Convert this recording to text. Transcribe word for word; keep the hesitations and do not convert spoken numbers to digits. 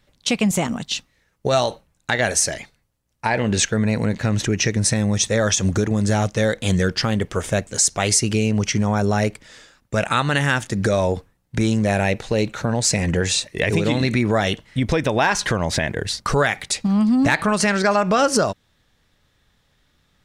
chicken sandwich? Well, I got to say, I don't discriminate when it comes to a chicken sandwich. There are some good ones out there, and they're trying to perfect the spicy game, which you know I like. But I'm going to have to go, being that I played Colonel Sanders. I it think would you, only be right. You played the last Colonel Sanders. Correct. Mm-hmm. That Colonel Sanders got a lot of buzz, though.